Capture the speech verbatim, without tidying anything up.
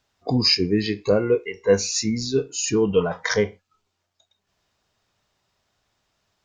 La couche végétale est assise sur de la craie.